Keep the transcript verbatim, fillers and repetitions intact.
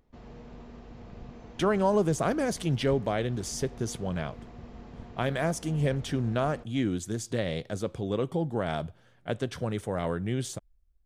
During all of this, I'm asking Joe Biden to sit this one out. I'm asking him to not use this day as a political grab at the twenty-four hour news cycle.